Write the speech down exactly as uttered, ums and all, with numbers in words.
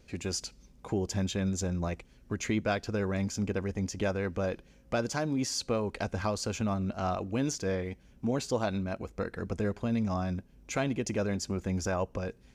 to just cool tensions and like retreat back to their ranks and get everything together. But by the time we spoke at the house session on uh, Wednesday, Moore still hadn't met with Burger, but they were planning on trying to get together and smooth things out. But